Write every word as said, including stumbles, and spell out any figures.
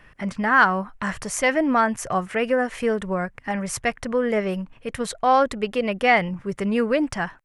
And now, after seven months of regular field work and respectable living, it was all to begin again with the new winter.